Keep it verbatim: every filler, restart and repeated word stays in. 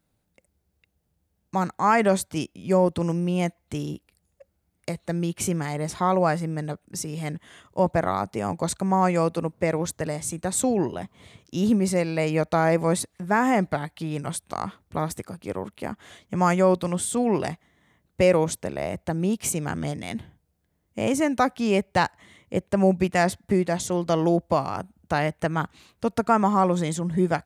mä oon aidosti joutunut miettimään, että miksi mä edes haluaisin mennä siihen operaatioon, koska mä oon joutunut perustelemaan sitä sulle, ihmiselle, jota ei voisi vähempää kiinnostaa plastikkakirurgia. Ja mä oon joutunut sulle perustelemaan, että miksi mä menen. Ei sen takia, että, että mun pitäisi pyytää sulta lupaa, tai että mä, totta kai mä halusin sun hyvä,